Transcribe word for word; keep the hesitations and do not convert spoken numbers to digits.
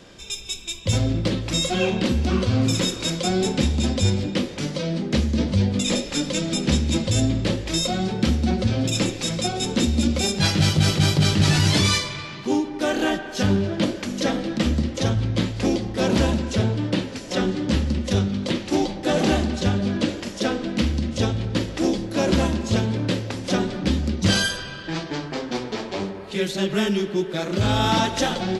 Cucaracha, cha, cha, cucaracha, cha, cha, cucaracha, cha, cha, cucaracha, cha, cha. Here's a brand new cucaracha.